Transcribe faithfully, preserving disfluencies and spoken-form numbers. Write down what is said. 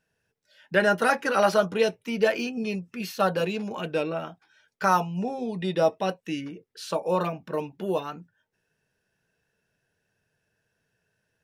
Dan yang terakhir, alasan pria tidak ingin pisah darimu adalah kamu didapati seorang perempuan